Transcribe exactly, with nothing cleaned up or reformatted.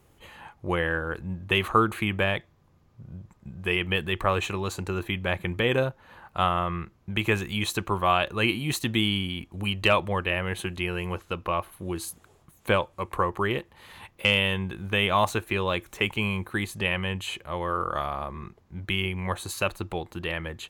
where they've heard feedback. They admit they probably should have listened to the feedback in beta, um, because it used to provide, like, it used to be we dealt more damage, so dealing with the buff was felt appropriate. And they also feel like taking increased damage or um, being more susceptible to damage